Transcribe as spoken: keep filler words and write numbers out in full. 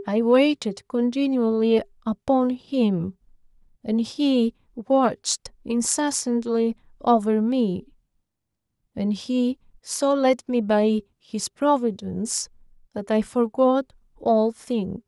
I waited continually upon him, and he watched incessantly over me. And he so led me by his providence that I forgot all things.